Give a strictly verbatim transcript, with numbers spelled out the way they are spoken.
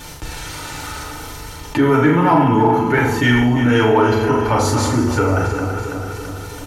Dyw e ddim yn amlwg beth yw neu oedd pwrpas y sgwydau.